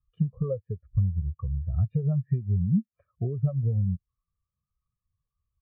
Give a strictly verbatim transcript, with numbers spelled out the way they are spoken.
치킨 콜라 세트 보내드릴 겁니다. 아차상 세 분 오삼공오